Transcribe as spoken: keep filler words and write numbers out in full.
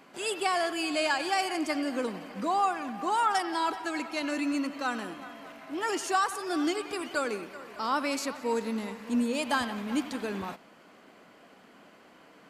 ഈ ഗാലറിയിലെ അയ്യായിരം ചങ്ങുകളും goal goal എന്നാർത്ത് വിളിക്കാൻ ഒരുങ്ങി നിൽക്കാണ്. നിങ്ങൾ ശ്വാസം ഒന്ന് നീട്ടിവിട്ടോളി. ആവേശപ്പോരിന് ഇനി ഏതാനും മിനിറ്റുകൾ മാത്രം.